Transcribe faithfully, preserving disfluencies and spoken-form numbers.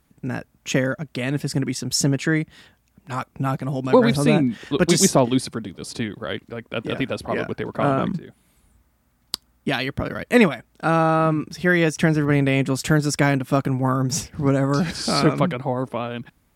in that chair again if there's going to be some symmetry. I'm not not going to hold my well, breath we've on seen, that. But we, just, we saw Lucifer do this too, right? Like that, yeah, I think that's probably yeah. what they were calling um, back to. Yeah, you're probably right. Anyway, um, so here he is, turns everybody into angels, turns this guy into fucking worms or whatever. so um, fucking horrifying.